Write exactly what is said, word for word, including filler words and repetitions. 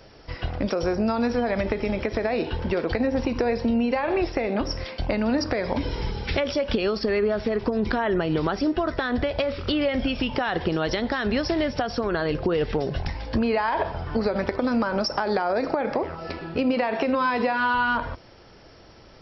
Entonces no necesariamente tiene que ser ahí. Yo lo que necesito es mirar mis senos en un espejo. El chequeo se debe hacer con calma y lo más importante es identificar que no hayan cambios en esta zona del cuerpo. Mirar, usualmente con las manos al lado del cuerpo, y mirar que no haya